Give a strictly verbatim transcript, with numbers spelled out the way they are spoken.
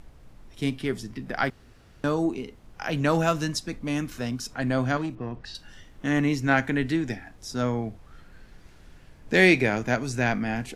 I can't care if it, I know it, I know how Vince McMahon thinks. I know how he books, and he's not going to do that. So there you go. That was that match.